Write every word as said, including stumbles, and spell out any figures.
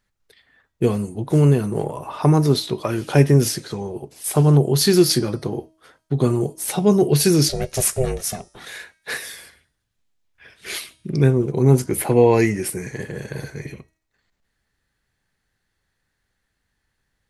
いや、あの、僕もね、あの、はま寿司とか、ああいう回転寿司行くと、サバの押し寿司があると、僕あの、サバの押し寿司めっちゃ好きなんですよ。なので、同じくサバはいいですね。